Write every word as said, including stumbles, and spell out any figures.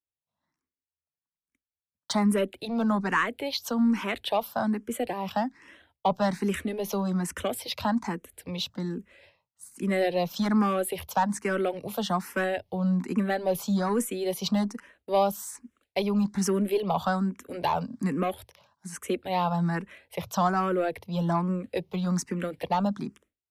Gen Z immer noch bereit ist, zum hart zu arbeiten und etwas zu erreichen, aber vielleicht nicht mehr so, wie man es klassisch kennt hat. Zum Beispiel in einer Firma sich zwanzig Jahre lang aufschaffen und irgendwann mal C E O sein. Das ist nicht, was eine junge Person will machen und, und auch nicht macht. Also das sieht man ja auch, wenn man sich die Zahlen anschaut, wie lange jemand Jungs beim Unternehmen bleibt.